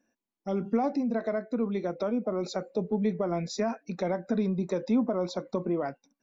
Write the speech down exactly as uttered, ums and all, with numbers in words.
El pla tindrà caràcter obligatori per al sector públic valencià i caràcter indicatiu per al sector privat.